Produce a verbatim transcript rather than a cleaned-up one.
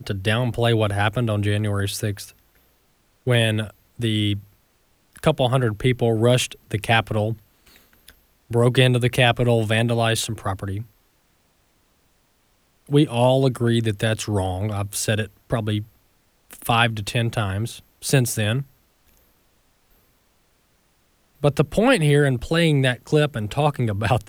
to downplay what happened on January sixth when the couple hundred people rushed the Capitol, broke into the Capitol, vandalized some property. We all agree that that's wrong. I've said it probably five to ten times since then. But the point here in playing that clip and talking about